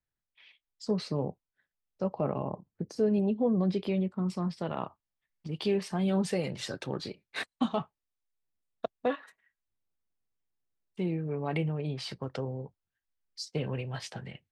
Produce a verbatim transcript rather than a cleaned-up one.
そうそう。だから、普通に日本の時給に換算したら、時給さん、よんせんえんでした、当時。っていう割のいい仕事をしておりましたね。